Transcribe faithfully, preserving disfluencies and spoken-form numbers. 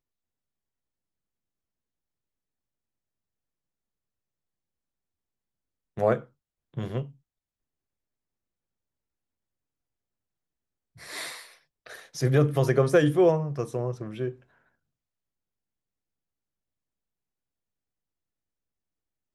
Ouais. Mhm. C'est bien de penser comme ça, il faut, hein, de toute façon, hein, c'est obligé.